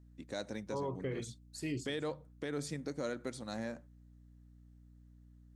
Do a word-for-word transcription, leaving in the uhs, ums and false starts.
y cada treinta okay. segundos. Sí, sí, pero, sí. pero siento que ahora el personaje